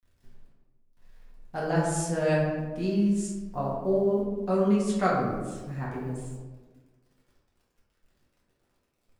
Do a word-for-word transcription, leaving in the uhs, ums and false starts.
Alas, sir, these are all only struggles for happiness.